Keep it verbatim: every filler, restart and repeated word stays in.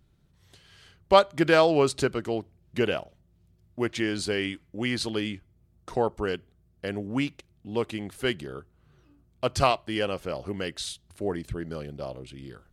But Goodell was typical Goodell, which is a weaselly, corporate, and weak-looking figure atop the N F L who makes forty-three million dollars a year.